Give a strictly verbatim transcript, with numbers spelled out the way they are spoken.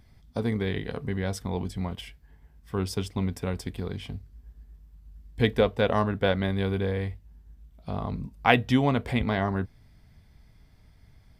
I think they uh, maybe asking a little bit too much for such limited articulation. Picked up that Armored Batman the other day. Um, I do want to paint my Armored.